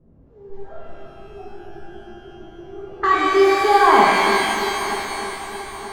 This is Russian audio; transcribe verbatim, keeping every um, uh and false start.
Отдыхай!